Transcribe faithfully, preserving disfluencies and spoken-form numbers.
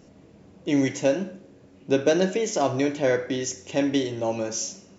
In return the benefits of new therapies can be enormous